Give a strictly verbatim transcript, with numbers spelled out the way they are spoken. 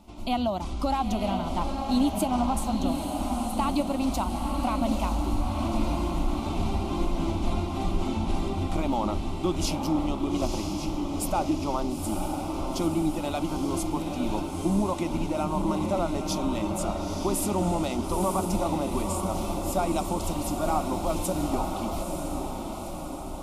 E allora, coraggio Granata, inizia la nuova stagione. Stadio provinciale, Trapani Campi. Cremona, dodici giugno duemilatredici, Stadio Giovanni Zini. C'è un limite nella vita di uno sportivo, un muro che divide la normalità dall'eccellenza. Può essere un momento, una partita come questa. Se hai la forza di superarlo, puoi alzare gli occhi.